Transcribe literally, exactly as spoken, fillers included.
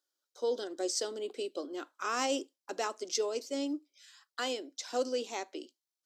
pulled on by so many people. Now, I, about the joy thing, I am totally happy